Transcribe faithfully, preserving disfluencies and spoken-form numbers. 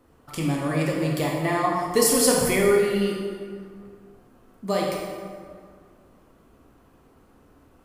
documentary that we get now. This was a very, like,